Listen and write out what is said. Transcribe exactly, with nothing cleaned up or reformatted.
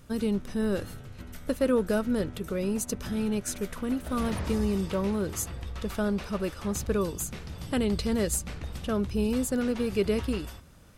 In Perth, the federal government agrees to pay an extra twenty-five billion dollars to fund public hospitals. And in tennis, John Peers and Olivia Gadecki